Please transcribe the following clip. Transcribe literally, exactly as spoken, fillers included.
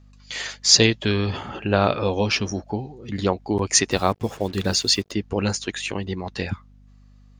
C'est de La Rochefoucauld, Liancourt, et cætera pour fonder la Société pour l'instruction élémentaire.